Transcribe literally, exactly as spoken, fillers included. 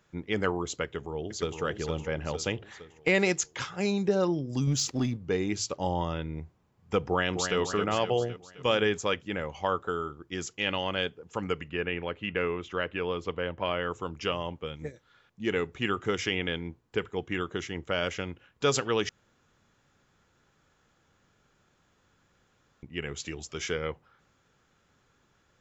in their respective roles as Dracula and Van Helsing. And it's kind of loosely based on the Bram Stoker novel, but it's like, you know, Harker is in on it from the beginning. Like, he knows Dracula is a vampire from Jump, and, you know, Peter Cushing in typical Peter Cushing fashion doesn't really, you know, steals the show.